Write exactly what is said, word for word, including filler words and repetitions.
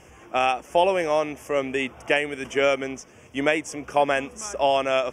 Uh, following on from the game with the Germans, you made some comments on a